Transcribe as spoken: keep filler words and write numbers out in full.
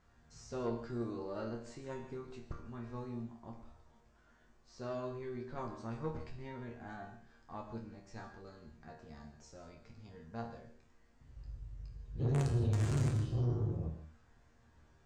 So cool. Uh, let's see, I'm going to put my volume up. So here he comes. I hope you can hear it, and I'll put an example in at the end so you can hear it better.